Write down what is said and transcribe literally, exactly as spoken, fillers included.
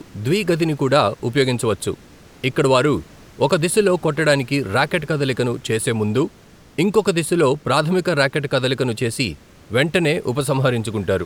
ద్విగతిని కూడా ఉపయోగించవచ్చు, ఇక్కడ వారు ఒక దిశలో కొట్టడానికి ర్యాకెట్ కదలికను చేసే ముందు ఇంకొక దిశలో ప్రాథమిక ర్యాకెట్ కదలికను చేసి వెంటనే ఉపసంహరించుకుంటారు.